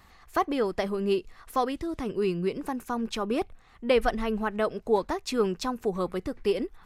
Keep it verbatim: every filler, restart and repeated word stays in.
Phát biểu tại hội nghị, Phó Bí thư Thành ủy Nguyễn Văn Phong cho biết, để vận hành hoạt động của các trường trong phù hợp với thực tiễn,